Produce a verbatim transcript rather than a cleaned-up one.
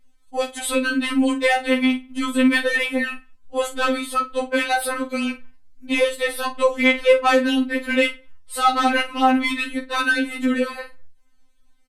ਉਹ ਚੁਸਨ ਦੇ ਮੋਢਿਆਂ ਤੇ ਵੀ ਜੋ ਜ਼ਿੰਮੇਵਾਰੀ ਹੈ ਉਸ ਦਾ ਵੀ ਸਭ ਤੋਂ ਪਹਿਲਾ ਸਰੋਕਾਰ ਦੇਸ਼ ਦੇ ਸਭ ਤੋਂ ਹੇਠਲੇ ਪਾਇਦਾਨ ਤੇ ਖੜੇ ਸਾਧਾਰਨ ਮਾਨਵੀ ਦੇ ਹਿੱਤਾਂ ਨਾਲ ਹੀ ਜੁੜਿਆ ਹੈ।